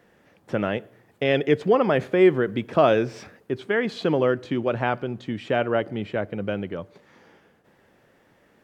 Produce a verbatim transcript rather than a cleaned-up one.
tonight. And it's one of my favorite because it's very similar to what happened to Shadrach, Meshach, and Abednego.